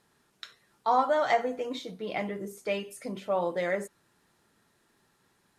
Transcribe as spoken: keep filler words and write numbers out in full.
Although everything should be under the state's control, there is